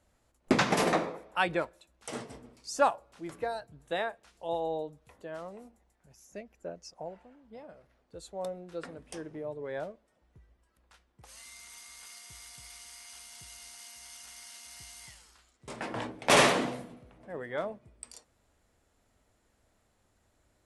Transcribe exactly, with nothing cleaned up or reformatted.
I don't. So we've got that all down. I think that's all of them. Yeah, this one doesn't appear to be all the way out. There we go.